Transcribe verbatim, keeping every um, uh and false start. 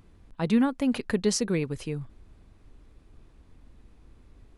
I do not think it could disagree with you.